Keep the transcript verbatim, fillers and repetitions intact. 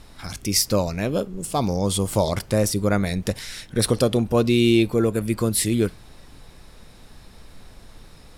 artistone, famoso, forte sicuramente. Ho riascoltato un po' di quello che vi consiglio.